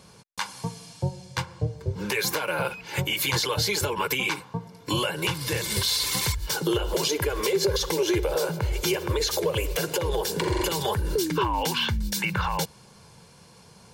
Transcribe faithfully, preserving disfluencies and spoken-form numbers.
Des d'ara i fins les sis del matí, la nit Dance. La música més exclusiva i amb més qualitat del món. Del món. House, Deep House.